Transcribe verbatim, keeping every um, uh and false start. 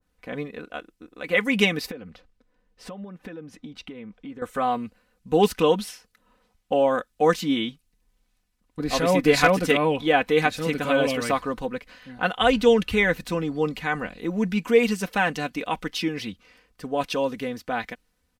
I mean, like every game is filmed. Someone films each game, either from both clubs or R T E. Well, they Obviously, show, they, they have to the take. Goal. Yeah, they have they to take the, the highlights for right. Soccer Republic. Yeah. And I don't care if it's only one camera. It would be great as a fan to have the opportunity to watch all the games back.